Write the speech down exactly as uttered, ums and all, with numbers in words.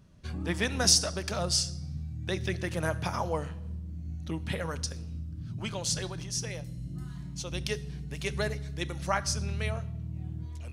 They've been messed up because they think they can have power through parenting. We gonna say what he said. So they get they get ready. They've been practicing in the mirror.